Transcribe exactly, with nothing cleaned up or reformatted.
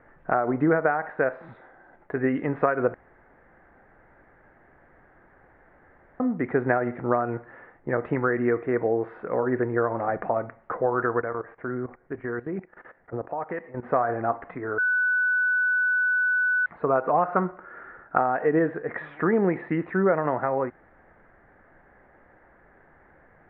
Uh, we do have access to the inside of the because now you can run, you know, team radio cables or even your own iPod cord or whatever through the jersey from the pocket inside and up to your. So that's awesome. Uh, it is extremely see-through. I don't know how